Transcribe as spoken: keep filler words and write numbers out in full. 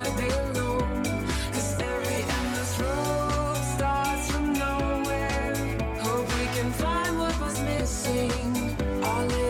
below. Cause every endless road starts from nowhere. Hope we can find what was missing. Our little